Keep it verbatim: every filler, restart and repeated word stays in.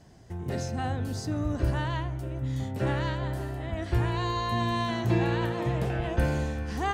Yes, I'm so high, high, high, high.